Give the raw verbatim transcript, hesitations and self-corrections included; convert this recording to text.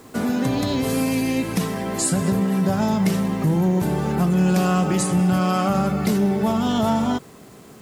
Sa damdamin ko ang labis na tuwa.